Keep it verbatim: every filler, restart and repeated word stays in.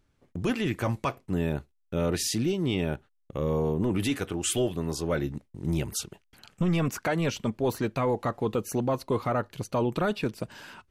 Были ли компактные расселения, ну, людей, которые условно называли немцами? Ну, немцы, конечно, после того, как вот этот слободской характер стал утрачиваться,